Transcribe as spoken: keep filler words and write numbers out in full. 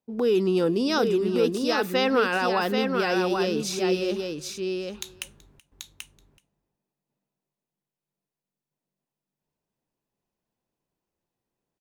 gbogbo ènìyàn níyànjú wípé kí a fẹ́ràn ara wa níbi ayẹyẹ ìṣe.